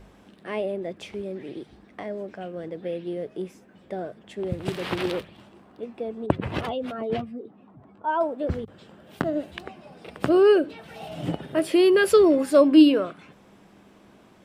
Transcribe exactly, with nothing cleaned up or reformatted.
I am the children lady. I will cover the video is the children in the video. Look at me. I my lovely. Oh, look at me. 嗯，阿奇，那是无手臂吗？